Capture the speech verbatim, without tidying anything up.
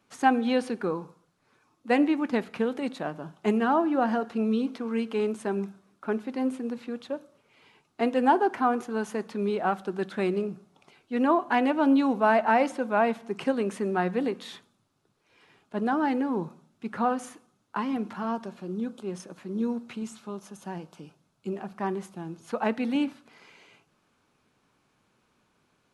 some years ago, then we would have killed each other. And now you are helping me to regain some confidence in the future. And another counselor said to me after the training, you know, I never knew why I survived the killings in my village. But now I know, because I am part of a nucleus of a new peaceful society in Afghanistan. So I believe